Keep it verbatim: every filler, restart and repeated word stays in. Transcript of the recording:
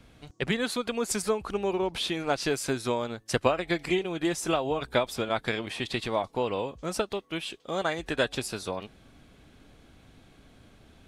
E bine, suntem în sezon cu numărul opt și în acest sezon se pare că Greenwood este la World Cup, să vedem dacă reușește ceva acolo, însă totuși, înainte de acest sezon,